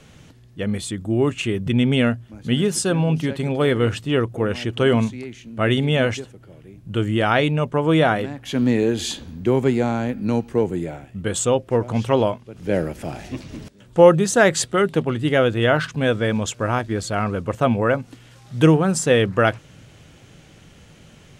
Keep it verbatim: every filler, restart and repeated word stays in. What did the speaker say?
Jam i sigurt që e dini mirë, megjithse mund t'ju tingëllojë vështirë kur e shitoj unë, parimi është do vijaj no provojaj. Beso por kontrollo. Por disa ekspertë të politikave të jashtme dhe mospërhapjes së armëve bërthamore druhen se brak